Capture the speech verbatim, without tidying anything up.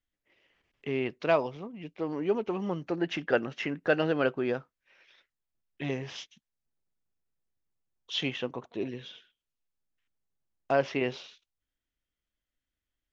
Eh, tragos, ¿no? Yo, tomo- yo me tomé un montón de chicanos, chicanos de maracuyá. Es, sí, son cócteles. Así es.